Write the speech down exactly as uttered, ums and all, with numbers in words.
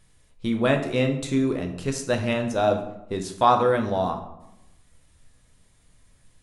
He went into and kissed the hands of his father-in-law.